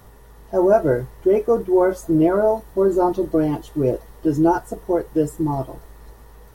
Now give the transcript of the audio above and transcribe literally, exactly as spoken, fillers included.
However, Draco Dwarf's narrow horizontal branch width does not support this model.